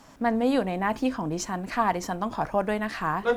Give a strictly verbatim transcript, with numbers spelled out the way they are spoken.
มันไม่อยู่ในหน้าที่ของดิฉันค่ะดิฉันต้องขอโทษด้วยนะคะ